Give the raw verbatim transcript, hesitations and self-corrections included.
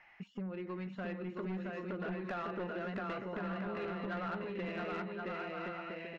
Possiamo ricominciare tutto da capo, ovviamente, la latte, la latte.